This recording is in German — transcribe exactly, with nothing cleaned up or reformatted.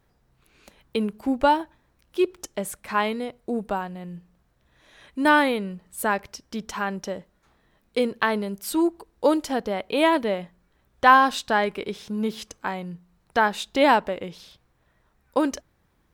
In Kuba gibt es keine U-Bahnen. Nein, sagt die Tante, in einen Zug unter der Erde, da steige ich nicht ein, da sterbe ich. Und